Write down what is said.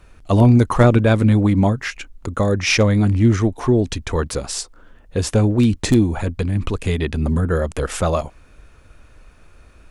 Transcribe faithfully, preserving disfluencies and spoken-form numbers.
Along the crowded avenue we marched, the guards showing unusual cruelty towards us, as though we too had been implicated in the murder of their fellow.